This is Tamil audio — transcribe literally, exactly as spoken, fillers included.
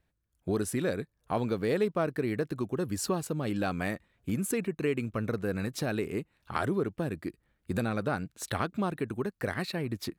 ஒரு சிலர் அவங்க வேலை பார்க்கற இடத்துக்கு கூட விசுவாசமா இல்லாம இன்சைடு டிரேடிங் பண்றத நினைச்சாலே அருவருப்பா இருக்கு. இதனால தான் ஸ்டாக் மார்கெட் கூட கிராஷ் ஆயிடுச்சு.